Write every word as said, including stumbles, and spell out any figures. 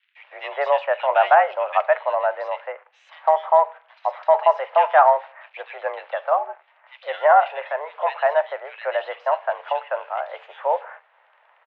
d'une dénonciation d'un bail, dont je rappelle qu'on en a dénoncé cent trente, entre cent trente et cent quarante depuis deux mille quatorze, eh bien, les familles comprennent assez vite que la défiance, ça ne fonctionne pas et qu'il faut